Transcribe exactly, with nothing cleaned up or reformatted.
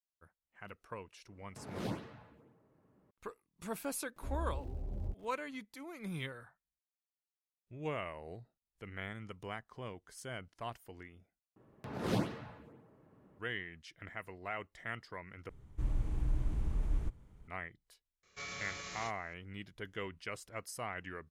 had approached once more. Pro- Professor Quirrell, what are you doing here? Well, the man in the black cloak said thoughtfully. Rage and have a loud tantrum in the night, and I needed to go just outside your